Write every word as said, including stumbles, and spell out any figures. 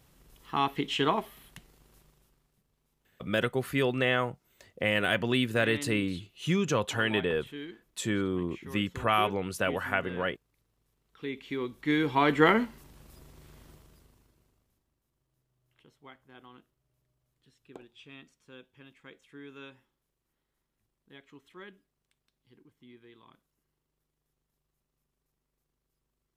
half hitch it off. A medical field now, and I believe that and it's a huge alternative to, to sure the problems that we're having right now. ClearCure Goo Hydro. Just whack that on it. Just give it a chance to penetrate through the, the actual thread. Hit it with the U V light.